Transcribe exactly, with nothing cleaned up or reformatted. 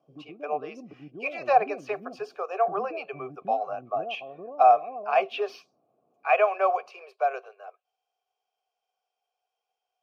team penalties. You do that against San Francisco, they don't really need to move the ball that much. Um, I just, I don't know what team's better than them.